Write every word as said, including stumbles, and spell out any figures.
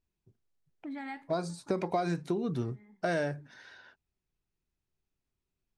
O jaleco tampa Quase, tampa quase quase tudo. tudo. É. É.